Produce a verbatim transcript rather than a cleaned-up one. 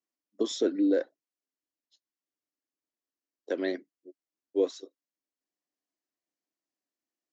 بُص ال تمام، وصل.